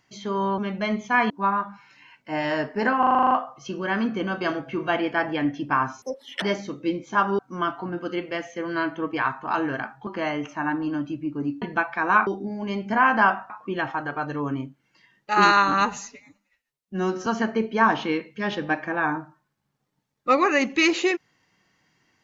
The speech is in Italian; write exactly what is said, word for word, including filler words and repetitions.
Come ben sai qua, eh, però sicuramente noi abbiamo più varietà di antipasti. Adesso pensavo, ma come potrebbe essere un altro piatto? Allora, quello che è il salamino tipico di qui, il baccalà, un'entrata qui la fa da padrone. Quindi, Ah, sì. non so se a te piace, piace il baccalà? Ma guarda, il pesce